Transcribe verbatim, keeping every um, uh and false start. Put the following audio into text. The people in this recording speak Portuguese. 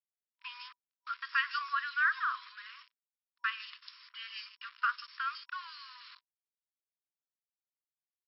Você faz o molho normal, né? Mas eu faço tanto